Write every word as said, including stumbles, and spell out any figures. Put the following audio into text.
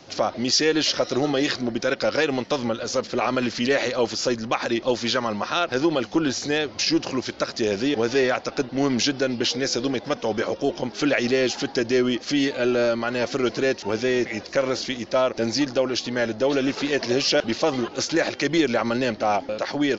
فمثالش خاطر هما يخدموا بطريقه غير منتظمه للاسف في العمل الفلاحي او في الصيد البحري او في جمع المحار، هذوما الكل سنه باش يدخلوا في التغطيه هذه، وهذا يعتقد مهم جدا باش الناس هذوما يتمتعوا بحقوقهم في العلاج في التداوي في معناها في الروتريت، وهذا يتكرس في اطار تنزيل الدوله الاجتماعي للدوله للفئات الهشه بفضل الاصلاح الكبير اللي عملناه نتاع تحوير